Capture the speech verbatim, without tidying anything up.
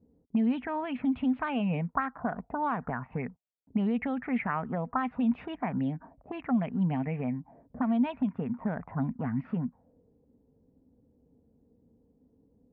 纽约州卫生厅发言人巴克周二表示，纽约州至少有八千七百名接种了疫苗的人，他们那天检测呈阳性。